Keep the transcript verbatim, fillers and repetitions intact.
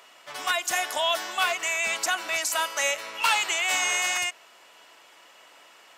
ไม่ใช่คนไม่ดีฉันมีสติไม่ดี